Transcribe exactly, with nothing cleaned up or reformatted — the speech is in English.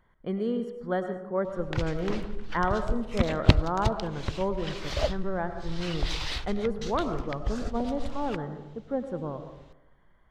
In these pleasant courts of learning, Allison Fair arrived on a golden September afternoon, and was warmly welcomed by Miss Harlan, the principal.